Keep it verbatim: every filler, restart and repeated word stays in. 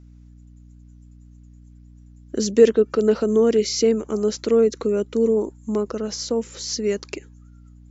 сбер как на хоноре семь а настроить клавиатуру макросов светке